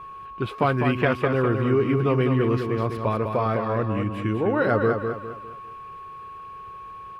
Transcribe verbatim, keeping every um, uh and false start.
Just find the Dcast on there, review it, even though maybe you're listening on Spotify or on YouTube or wherever.